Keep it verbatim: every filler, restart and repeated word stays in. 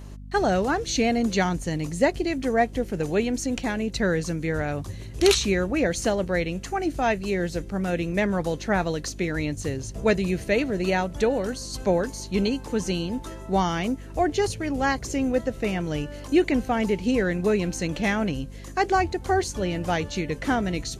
Hello, I'm Shannon Johnson, Executive Director for the Williamson County Tourism Bureau. This year, we are celebrating twenty-five years of promoting memorable travel experiences. Whether you favor the outdoors, sports, unique cuisine, wine, or just relaxing with the family, you can find it here in Williamson County. I'd like to personally invite you to come and experience